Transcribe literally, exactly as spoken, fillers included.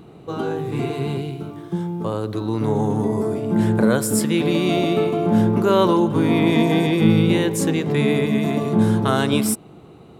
Под луной расцвели голубые цветы, они все